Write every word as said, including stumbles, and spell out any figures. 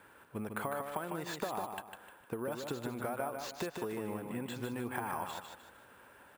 When the car finally stopped, the rest of them got out stiffly and went into the new house.